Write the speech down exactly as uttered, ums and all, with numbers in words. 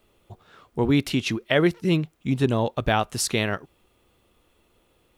where we teach you everything you need to know about the scanner.